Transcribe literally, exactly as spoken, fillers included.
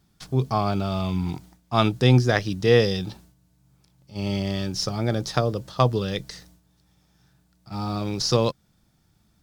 on um, on things that he did. And so I'm going to tell the public. Um, so